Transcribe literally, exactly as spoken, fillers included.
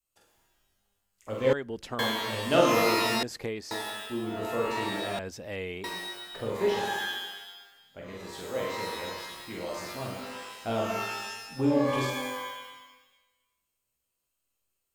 a variable term in a number, which in this case we would refer to as a coefficient. If I get this to erase, so a few lost this money. Um, we will just